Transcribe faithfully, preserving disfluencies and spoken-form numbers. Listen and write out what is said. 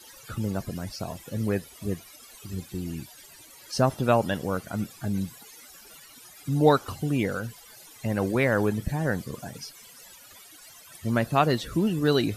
coming up in myself. And with with with the self-development work, I'm I'm more clear and aware when the patterns arise. And my thought is, who's really